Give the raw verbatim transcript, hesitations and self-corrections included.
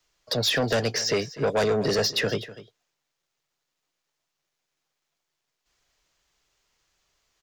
Intention d'annexer le royaume des Asturies.